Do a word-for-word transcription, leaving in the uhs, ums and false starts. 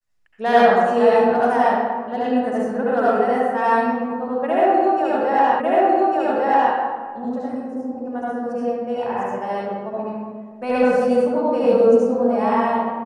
Claro, sí, hay, o sea, la alimentación creo que ahorita está en un punto, creo yo que ahorita, creo yo que ahorita mucha gente es un poquito más consciente acerca de lo que come, pero sí es como que yo he visto como de, ah,